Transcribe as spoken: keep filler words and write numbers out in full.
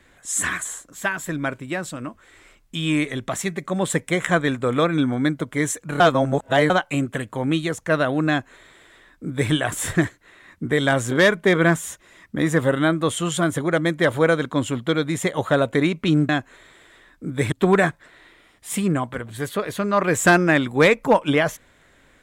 ¡zas! ¡Zas! El martillazo, ¿no? Y el paciente cómo se queja del dolor en el momento que es redomada, entre comillas, cada una de las, de las vértebras. Me dice Fernando Susan, seguramente afuera del consultorio dice ojalatería pinta de altura. Sí, no, pero pues eso, eso no resana el hueco, le hace